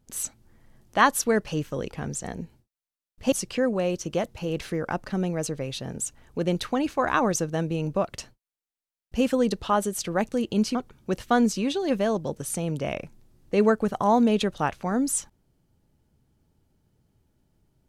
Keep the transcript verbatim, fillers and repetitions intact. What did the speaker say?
That's where Payfully comes in. Pay a secure way to get paid for your upcoming reservations within twenty-four hours of them being booked. Payfully deposits directly into your account with funds usually available the same day. They work with all major platforms